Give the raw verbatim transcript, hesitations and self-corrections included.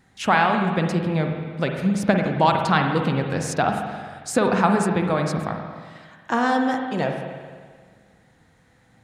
trial, you've been taking a, like, spending a lot of time looking at this stuff. So how has it been going so far? Um, you know,